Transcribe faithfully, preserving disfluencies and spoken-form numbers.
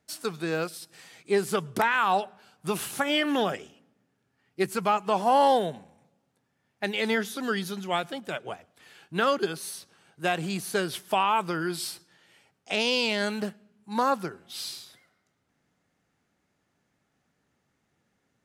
rest of this is about the family. It's about the home. And, and here's some reasons why I think that way. Notice that he says fathers and mothers.